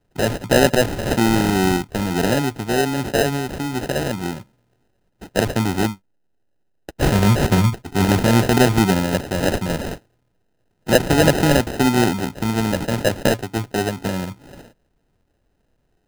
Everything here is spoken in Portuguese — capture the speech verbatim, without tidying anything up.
Pega até esse Tano Grande, tu vê a mensagem assim de sério. Essa do vídeo. A mensagem sobre a vida, né? Essa, essa, né? Deve fazer na primeira filme de animação, tá certo, aqui, por exemplo, né?